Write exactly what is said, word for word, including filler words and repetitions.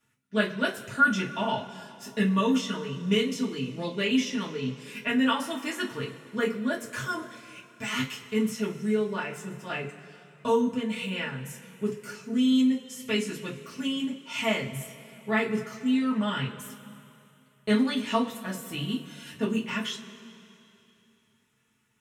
Like, let's purge it all. Emotionally, mentally, relationally, and then also physically. Like, let's come back into real life with like open hands, with clean spaces, with clean heads, right? With clear minds. Emily helps us see that we actually